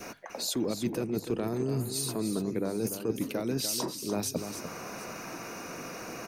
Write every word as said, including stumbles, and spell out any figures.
Su hábitat natural son manglares tropicales, las